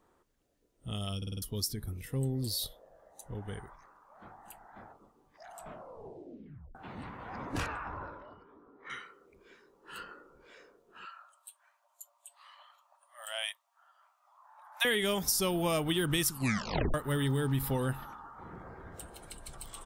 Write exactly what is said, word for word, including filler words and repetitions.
Uh, that was the controls. Oh baby. Alright. There you go. So, uh, we are basically where we were before.